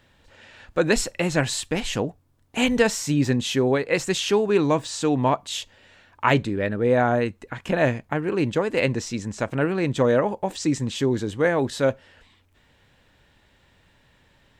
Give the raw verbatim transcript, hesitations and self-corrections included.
But this is our special end-of-season show. It's the show we love so much. I do anyway. I I kind of I really enjoy the end-of-season stuff, and I really enjoy our off-season shows as well. So